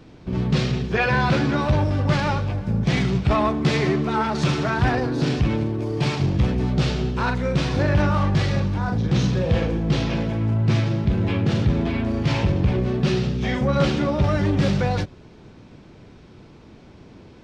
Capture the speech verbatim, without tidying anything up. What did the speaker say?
Then out of nowhere, you caught me by surprise. I couldn't help it, I just stared. You were doing your best.